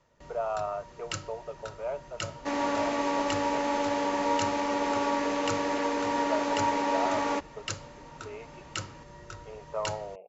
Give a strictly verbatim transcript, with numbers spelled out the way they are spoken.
Pra ter o tom da conversa, né? Então,